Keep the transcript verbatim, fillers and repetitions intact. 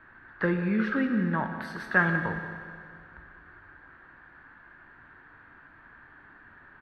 though usually not sustainable.